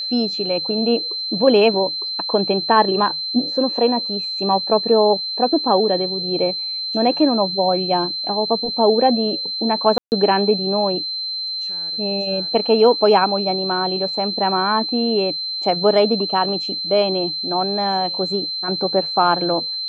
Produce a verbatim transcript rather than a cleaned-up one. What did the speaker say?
difficile, quindi volevo accontentarli, ma sono frenatissima, ho proprio, proprio paura, devo dire. Non è che non ho voglia, ho proprio paura di una cosa più grande di noi. Certo, Eh, certo. perché io poi amo gli animali, li ho sempre amati e cioè, vorrei dedicarmici bene, non eh, Sì. così, tanto per farlo.